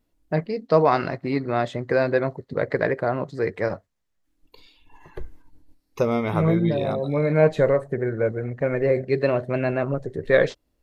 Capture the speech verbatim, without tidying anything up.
اكيد طبعا اكيد، ما عشان كده انا دايما كنت باكد عليك على نقطه زي كده. تمام يا المهم حبيبي. المهم ان انا اتشرفت بال- بالمكالمه دي جدا، واتمنى انها ما تتقطعش.